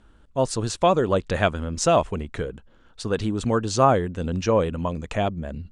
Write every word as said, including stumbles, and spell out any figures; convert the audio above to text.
Also, his father liked to have him himself when he could, so that he was more desired than enjoyed among the cabmen.